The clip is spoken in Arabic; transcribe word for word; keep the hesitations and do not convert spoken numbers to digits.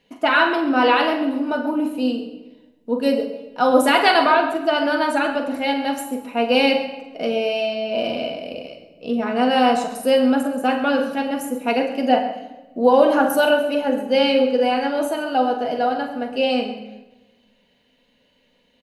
التعامل مع العالم اللي هما جولي فيه وكده. او ساعات انا بقعد تصدق ان انا ساعات بتخيل نفسي في حاجات. آه، يعني انا شخصيا مثلا ساعات بقعد اتخيل نفسي في حاجات كده، واقول هتصرف فيها ازاي وكده. يعني انا مثلا لو لو انا في مكان